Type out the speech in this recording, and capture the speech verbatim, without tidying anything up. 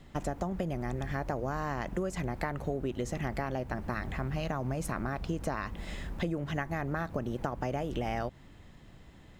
อาจจะต้องเป็นอย่างนั้นนะคะแต่ว่าด้วยสถานการณ์โควิดหรือสถานการณ์อะไรต่างๆทำให้เราไม่สามารถที่จะพยุงพนักงานมากกว่านี้ต่อไปได้อีกแล้ว